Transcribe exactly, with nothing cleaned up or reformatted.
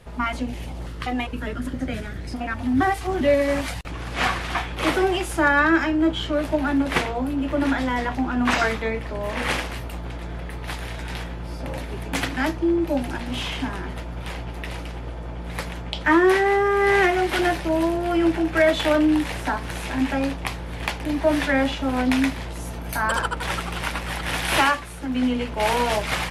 Magic ten ninety-five. Ang sakit sa tela. So, kailangan ko ng mask holder. Itong isa, I'm not sure kung ano to. Hindi ko na maalala kung anong order to. So, titignan natin kung ano siya. Ah! Alam ko na to. Yung compression socks. Antay. Yung compression socks na binili ko.